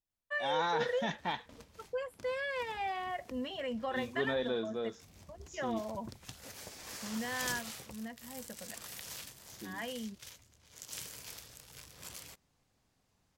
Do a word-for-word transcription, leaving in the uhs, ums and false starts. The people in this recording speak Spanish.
Ah, No puede ser. Miren, ninguno de los correctazo. dos. Sí. Yo. Una, una caja de chocolate. Sí. Ay,